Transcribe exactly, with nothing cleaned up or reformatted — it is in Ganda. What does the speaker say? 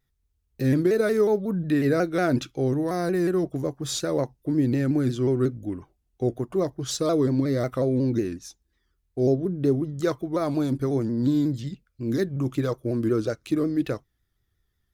Embeera y'obudde eraga nti olwaleero okuva ku ssaawa kkumi n'emu ez'olweggulo okutuuka ku ssaawa emu ey'akawungeezi, obudde bujja kubaamu empewo nnyingi ng'eddukira ku mbiro za kilomita